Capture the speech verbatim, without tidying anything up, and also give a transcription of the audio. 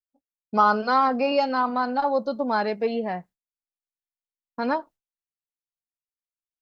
मानना आगे या ना मानना वो तो तुम्हारे पे ही है है ना।